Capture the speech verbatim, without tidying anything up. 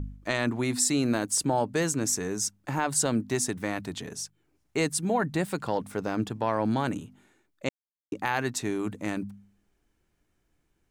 And we've seen that small businesses have some disadvantages. It's more difficult for them to borrow money. And the attitude and